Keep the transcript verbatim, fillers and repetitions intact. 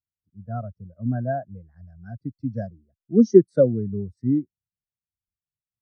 إدارة العملاء للعلامات التجارية. وش تسوي لوسي؟